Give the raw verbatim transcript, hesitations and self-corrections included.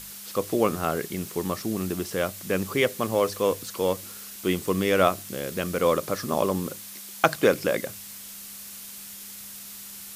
ska få den här informationen, det vill säga att den chef man har ska, ska då informera eh, den berörda personal om aktuellt läge.